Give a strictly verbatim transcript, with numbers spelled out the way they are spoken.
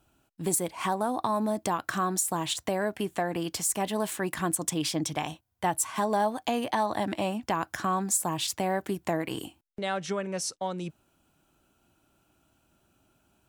Visit helloalma.com slash therapy thirty to schedule a free consultation today. That's helloalma.com slash therapy thirty. Now joining us on the